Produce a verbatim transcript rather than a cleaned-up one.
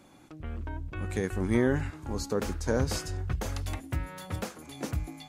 Okay, from here, we'll start the test.